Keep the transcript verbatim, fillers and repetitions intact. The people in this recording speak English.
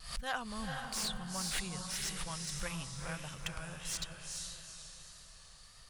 There are moments when one feels as if one's brain were about to burst.